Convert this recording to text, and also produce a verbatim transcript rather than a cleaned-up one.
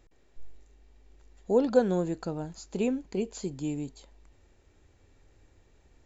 ольга новикова стрим тридцать девять